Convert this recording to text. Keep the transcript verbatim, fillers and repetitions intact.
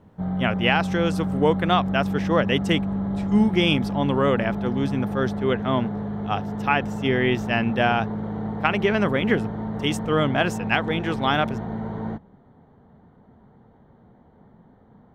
you know, the Astros have woken up, that's for sure. They take two games on the road after losing the first two at home uh, to tie the series, and uh, kind of giving the Rangers a taste of their own medicine. That Rangers lineup is